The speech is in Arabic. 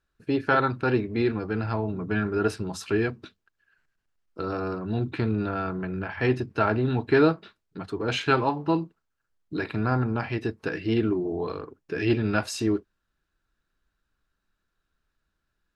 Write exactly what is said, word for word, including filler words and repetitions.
في فعلا فرق كبير ما بينها وما بين المدارس المصرية. آه، ممكن آه، من ناحية التعليم وكده ما تبقاش هي الأفضل، لكنها من ناحية التأهيل والتأهيل النفسي